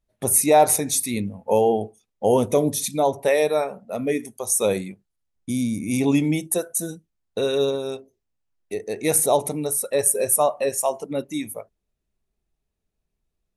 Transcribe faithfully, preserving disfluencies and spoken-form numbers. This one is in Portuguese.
passear sem destino, ou, ou então o destino altera a meio do passeio e, e limita-te eh, esse alterna- essa, essa, essa alternativa.